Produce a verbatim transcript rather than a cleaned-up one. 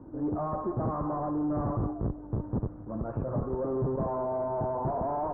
سيئات أعمالنا ونشهد أن لا